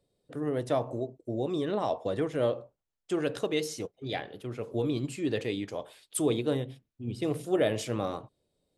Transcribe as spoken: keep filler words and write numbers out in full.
不是叫国国民老婆，就是就是特别喜欢演就是国民剧的这一种，做一个女性夫人是吗？